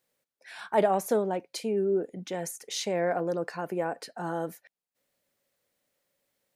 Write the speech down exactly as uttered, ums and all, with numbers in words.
I'd also like to just share a little caveat of